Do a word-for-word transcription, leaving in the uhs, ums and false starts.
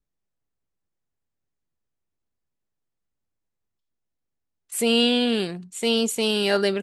Sim, sim, sim, eu lembro